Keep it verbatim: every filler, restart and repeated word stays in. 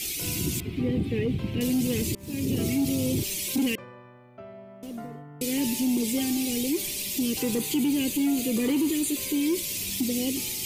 Yes guys, कल हम graphic card जा रहे हैं जो बहुत मज़े आने वाले हैं। यहाँ पे बच्चे भी जाते हैं, यहाँ पे बड़े भी जा सकते हैं। बहुत